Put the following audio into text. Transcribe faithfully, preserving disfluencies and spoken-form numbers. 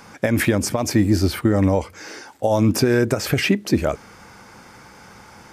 M vierundzwanzig hieß es früher noch. Und äh, das verschiebt sich halt.